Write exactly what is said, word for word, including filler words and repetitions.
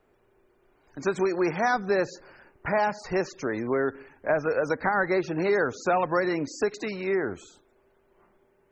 And since we, we have this past history, we're, as a, as a congregation here, celebrating sixty years